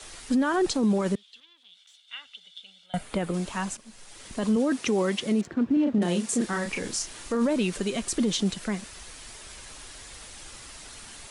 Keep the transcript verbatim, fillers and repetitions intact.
It was not until more than three weeks after the king had left Devlin Castle that Lord George and his company of knights and archers were ready for the expedition to France.